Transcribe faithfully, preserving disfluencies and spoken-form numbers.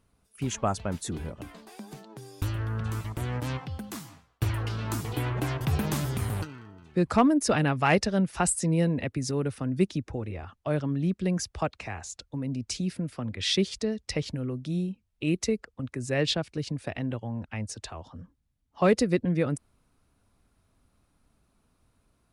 Viel Spaß beim Zuhören. Willkommen zu einer weiteren faszinierenden Episode von Wikipedia, eurem Lieblingspodcast, um in die Tiefen von Geschichte, Technologie, Ethik und gesellschaftlichen Veränderungen einzutauchen. Heute widmen wir uns